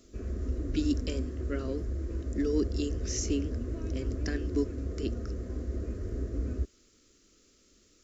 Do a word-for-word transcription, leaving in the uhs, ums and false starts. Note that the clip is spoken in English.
B N Rao, Low Ing Sing, and Tan Book Teck.